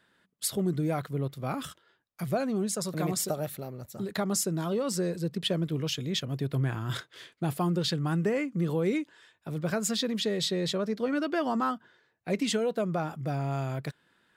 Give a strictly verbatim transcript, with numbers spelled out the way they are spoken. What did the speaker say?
סכום מדויק ולא טווח, אבל אני ממליץ לעשות כמה, מצטרף להמלצה. כמה סנריו, זה, זה טיפ שהאמת הוא לא שלי, שמעתי אותו מה, מהפאונדר של מנדי, מרועי, אבל באחד הסשנים ששמעתי את רועי מדבר, הוא אמר, הייתי שואל אותם ב, ב,